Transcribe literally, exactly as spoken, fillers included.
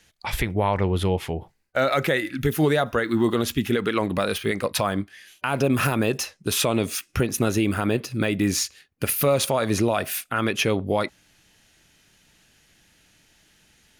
I think Wilder was awful. Uh, okay, before the ad break, we were going to speak a little bit longer about this. We ain't got time. Adam Hamid, the son of Prince Naseem Hamid, made his the first fight of his life, amateur white.